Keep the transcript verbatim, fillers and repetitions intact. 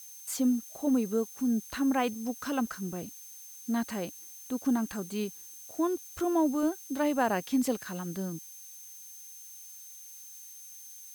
सिम खमैबो खुनथाम ride book खालामखांबाय, नाथाय दुखुनांथाव दि खनफ्रोमावबो ड्राइबारा केन्सेल खालामदों।